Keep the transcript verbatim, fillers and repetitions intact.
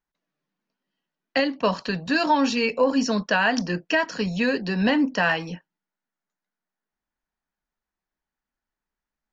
Elle porte deux rangées horizontales de quatre yeux de même taille.